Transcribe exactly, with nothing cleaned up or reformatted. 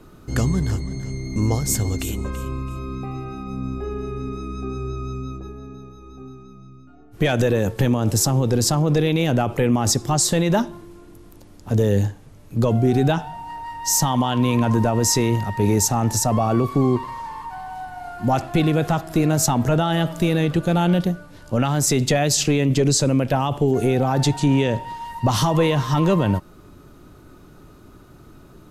ගමනක් මා සමගින්. පියාදර ප්‍රේමාන්ත සහෝදර සහෝදරයනි, අද අප්‍රේල් මාසේ පස්වෙනිදා, අද ගොබ්බිරිදා. සාමාන්‍යයෙන් අද දවසේ අපගේ සාන්ත සභා ලොකු වත් පිළිවෙතක් තියෙන, සම්ප්‍රදායක් තියෙන ඉටු කරන්නට. උන්වහන්සේ ජයශ්‍රීයෙන් ජෙරුසලමට ආපු ඒ රාජකීය භාවය හඟවන